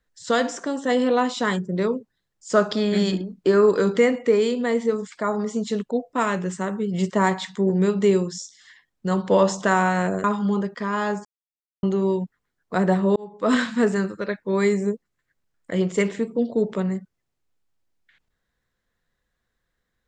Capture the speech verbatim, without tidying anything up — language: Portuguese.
só descansar e relaxar, entendeu? Só que Uhum. eu, eu tentei, mas eu ficava me sentindo culpada, sabe? De estar, tipo, meu Deus, não posso estar arrumando a casa, guarda-roupa, fazendo outra coisa. A gente sempre fica com culpa, né?